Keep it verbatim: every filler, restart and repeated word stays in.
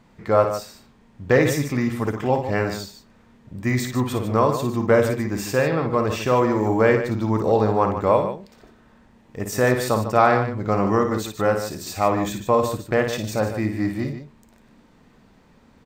got basically for the clock hands these groups of notes who do basically the same. I'm going to show you a way to do it all in one go. It saves some time. We're going to work with spreads. It's how you're supposed to patch inside V V V.